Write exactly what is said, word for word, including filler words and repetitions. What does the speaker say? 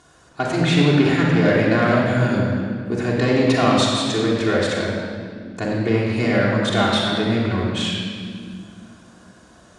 I think she would be happier in our own home, with her daily tasks to interest her, than in being here amongst us and in ignorance.